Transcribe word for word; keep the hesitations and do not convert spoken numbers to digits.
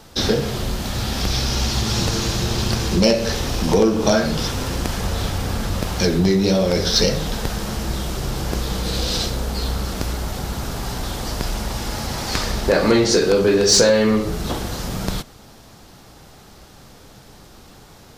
Make gold coins as medium of exchange. That means that they'll be the same